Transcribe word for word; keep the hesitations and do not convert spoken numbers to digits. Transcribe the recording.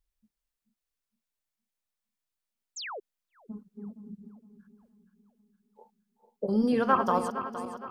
언니 이러다가 나중에